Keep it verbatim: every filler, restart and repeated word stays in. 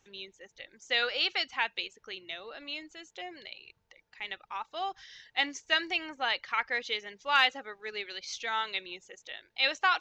immune system. So aphids have basically no immune system. They, they're kind of awful. And some things like cockroaches and flies have a really, really strong immune system. It was thought